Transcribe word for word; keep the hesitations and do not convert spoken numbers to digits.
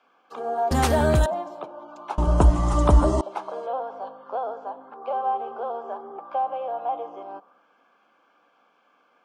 Closer, closer, your body closer, cover your medicine.